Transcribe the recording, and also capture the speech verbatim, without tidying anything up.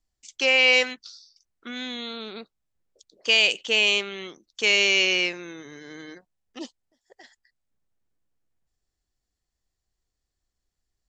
que, mm, que, que, que, mm,